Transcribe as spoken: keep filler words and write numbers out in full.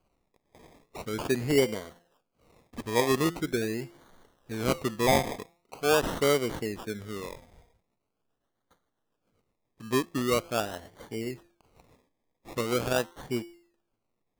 So it's in here now. So what we do today is we have to blast four services in here. Boot U F I, see? So we have to